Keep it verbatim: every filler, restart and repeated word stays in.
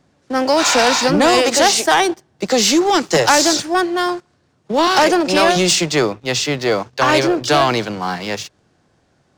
Don't go to church. Don't no, pray. Because just sign. Because you want this. I don't want now. Why? I don't care. No, yes, you do. Yes, you do. Don't I even don't, don't even lie. Yes.